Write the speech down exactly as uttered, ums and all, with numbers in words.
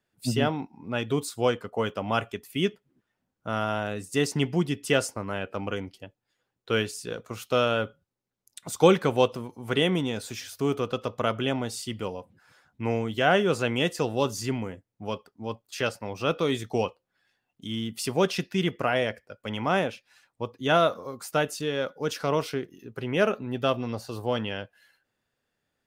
всем mm-hmm. найдут свой какой-то market-fit. Здесь не будет тесно на этом рынке. То есть, потому что сколько вот времени существует вот эта проблема сибилов? Ну, я ее заметил вот зимы. Вот, вот честно, уже, то есть год. И всего четыре проекта, понимаешь? Вот я, кстати, очень хороший пример недавно на созвоне